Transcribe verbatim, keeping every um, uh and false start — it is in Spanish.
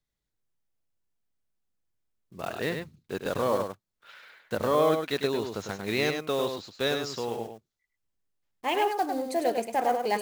Vale, de terror. Terror, ¿qué te gusta? ¿Sangriento, suspenso? A mí me gusta mucho lo que es terror clásico.